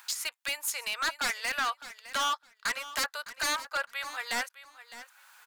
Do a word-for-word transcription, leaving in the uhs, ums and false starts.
सिप्पीन cinema काडलेलो तो आनी तातूंत काम करपी म्हणल्यार